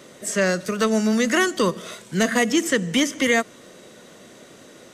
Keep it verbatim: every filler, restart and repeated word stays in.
трудовому мигранту находиться без переоформления.